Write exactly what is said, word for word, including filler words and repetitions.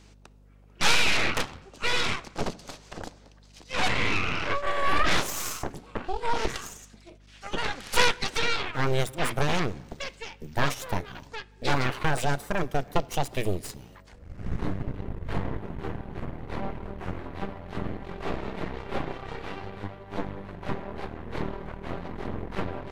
On jest uzbrojony. Dość tego. Ja wchodzę od frontu, ty przez piwnicę.